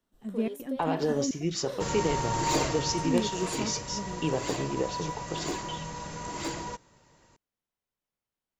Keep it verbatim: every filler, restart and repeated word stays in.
Abans de decidir-se pel cinema, va exercir diversos oficis i va tenir diverses ocupacions.